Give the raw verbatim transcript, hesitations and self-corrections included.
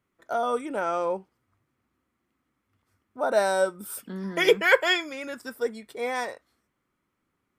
oh, you know, whatevs. Mm-hmm. You know what I mean? It's just like, you can't,